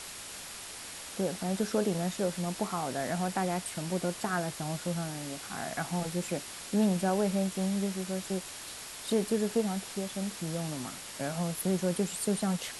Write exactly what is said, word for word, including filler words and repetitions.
对，反正就说里面是有什么不好的，然后大家全部都炸了小红书上的女孩儿，然后就是因为你知道卫生巾就是说是是就是非常贴身体用的嘛，然后所以说就是就像吃